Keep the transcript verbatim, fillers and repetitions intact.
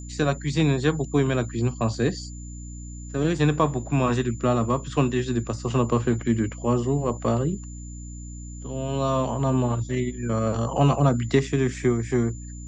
C'est la cuisine. J'ai beaucoup aimé la cuisine française. C'est vrai que je n'ai pas beaucoup mangé de plats là-bas, puisqu'on était juste des passages, on n'a pas fait plus de trois jours à Paris. On a, on a mangé, euh, on a, on habitait chez le, chez, chez,